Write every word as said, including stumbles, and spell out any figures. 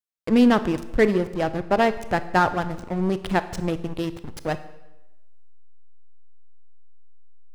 It may not be as pretty as the other, but I expect that one is only kept to make engagements with.